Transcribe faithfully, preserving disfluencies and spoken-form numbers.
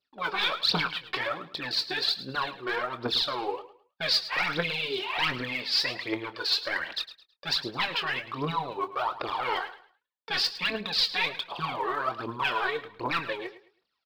Without such guilt is this nightmare of the soul, this heavy, heavy sinking of the spirit, this wintry gloom about the heart, this indistinct horror of the mind blending it